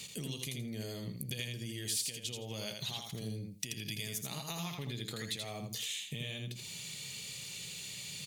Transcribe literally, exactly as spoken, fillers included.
looking um, the end of the year schedule that Hockman did it against. Now, Hockman did a great job, and